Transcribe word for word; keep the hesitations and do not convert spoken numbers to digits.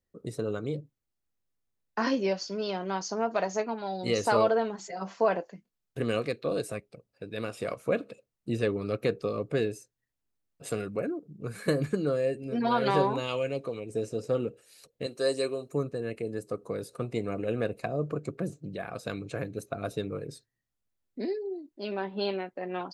Y será la mía. Ay, Dios mío, no, eso me parece como Y un sabor eso, demasiado fuerte. primero que todo, exacto, es demasiado fuerte. Y segundo que todo, pues, eso no es bueno. No es, no, no No, debe ser no. nada bueno comerse eso solo. Entonces llegó un punto en el que les tocó descontinuarlo del mercado porque pues ya, o sea, mucha gente estaba haciendo eso. Mm, imagínate, no.